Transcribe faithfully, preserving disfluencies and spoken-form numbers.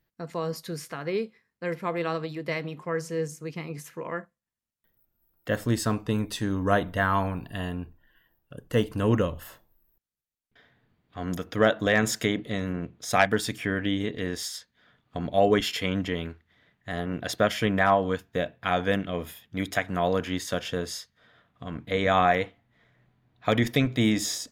uh, for us to study. There's probably a lot of Udemy courses we can explore. Definitely something to write down and uh, take note of. Um, the threat landscape in cybersecurity is um, always changing, and especially now with the advent of new technologies such as um, A I. How do you think these